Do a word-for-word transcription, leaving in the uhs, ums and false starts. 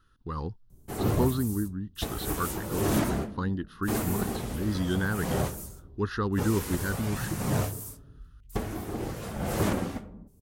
Well, supposing we reach this Arctic Ocean and find it free from ice and easy to navigate, what shall we do if we have no ship?